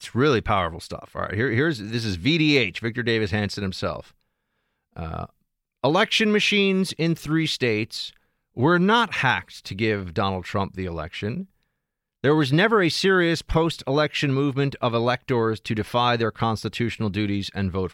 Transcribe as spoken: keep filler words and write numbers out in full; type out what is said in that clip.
It's really powerful stuff. All right, here, here's this is V D H, Victor Davis Hanson himself. Uh, election machines in three states were not hacked to give Donald Trump the election. There was never a serious post-election movement of electors to defy their constitutional duties and vote